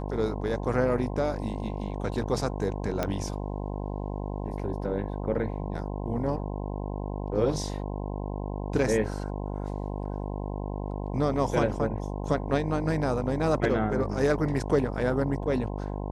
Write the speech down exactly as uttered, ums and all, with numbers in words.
pero voy a correr ahorita y, y, y cualquier cosa te, te la aviso. Listo, listo, a ver, corre. Ya, uno, dos, dos tres. tres. No, no, Juan, Juan, Juan, no hay, no, no hay nada, no hay nada, pero, no hay nada. Pero hay algo en mi cuello, hay algo en mi cuello.